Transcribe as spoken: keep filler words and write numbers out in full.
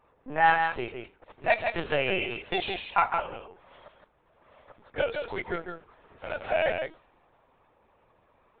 Nasty. Next is a fishy taco. Got a squeaker and a tag.